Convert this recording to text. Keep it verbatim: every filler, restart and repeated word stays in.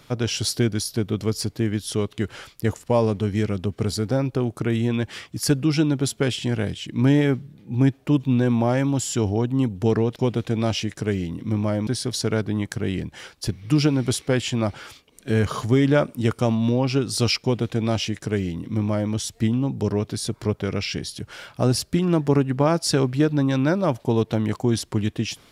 з шістдесят до двадцяти відсотків, як впала довіра до президента України. І це дуже небезпечні речі. Ми, ми тут не маємо сьогодні боротися нашій країні. Ми маємо битися всередині країни. Це дуже небезпечна хвиля, яка може зашкодити нашій країні. Ми маємо спільно боротися проти рашистів. Але спільна боротьба – це об'єднання не навколо там якоїсь політичної